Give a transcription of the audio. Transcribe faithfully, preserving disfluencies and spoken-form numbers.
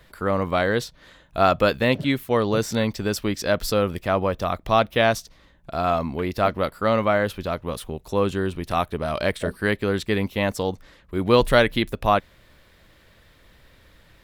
coronavirus. Uh, but thank you for listening to this week's episode of the Cowboy Talk podcast. Um, we talked about coronavirus. We talked about school closures. We talked about extracurriculars getting canceled. We will try to keep the pod